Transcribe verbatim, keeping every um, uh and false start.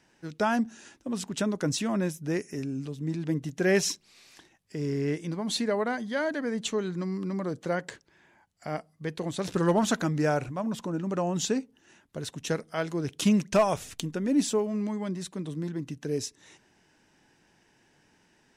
Time. Estamos escuchando canciones del dos mil veintitrés eh, y nos vamos a ir ahora. Ya le había dicho el num- número de track a Beto González, pero lo vamos a cambiar. Vámonos con el número once para escuchar algo de King Tuff, quien también hizo un muy buen disco en dos mil veintitrés.